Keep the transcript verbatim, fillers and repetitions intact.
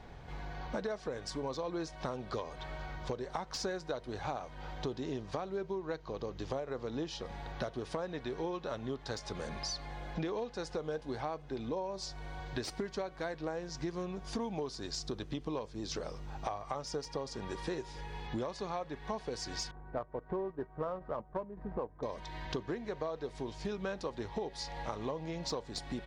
My dear friends, we must always thank God for the access that we have to the invaluable record of divine revelation that we find in the Old and New Testaments. In the Old Testament, we have the laws, the spiritual guidelines given through Moses to the people of Israel, our ancestors in the faith. We also have the prophecies that foretold the plans and promises of God to bring about the fulfillment of the hopes and longings of His people.